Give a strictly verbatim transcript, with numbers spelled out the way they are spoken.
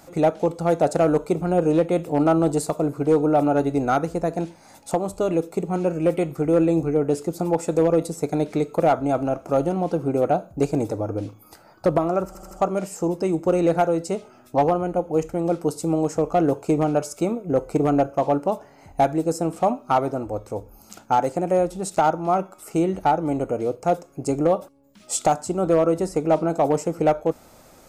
Fill up করতে হয়। তাছাড়াও লক্ষ্মীর ভাণ্ডার রিলেটেড অন্যান্য যে সকল ভিডিওগুলো আপনারা যদি না দেখে থাকেন, সমস্ত লক্ষ্মীর ভাণ্ডার রিলেটেড ভিডিওর লিঙ্ক ভিডিও ডেসক্রিপশন বক্সে দেওয়া রয়েছে, সেখানে ক্লিক করে আপনি আপনার প্রয়োজন মতো ভিডিওটা দেখে নিতে পারবেন। তো বাংলার ফর্মের শুরুতেই উপরেই লেখা রয়েছে government of West Bengal Paschimbanga সরকার লক্ষ্মীর ভাণ্ডার স্কিম, লক্ষ্মীর ভাণ্ডার প্রকল্প, অ্যাপ্লিকেশন ফর্ম, আবেদনপত্র। আর এখানে রয়েছে স্টার মার্ক ফিল্ড আর ম্যান্ডেটরি, অর্থাৎ যেগুলো স্টার চিহ্ন দেওয়া রয়েছে সেগুলো আপনাকে অবশ্যই ফিল আপ করতে